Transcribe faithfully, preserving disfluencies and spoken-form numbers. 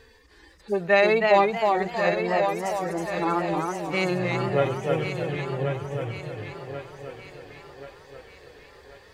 So they bought forty-seven residences and counties in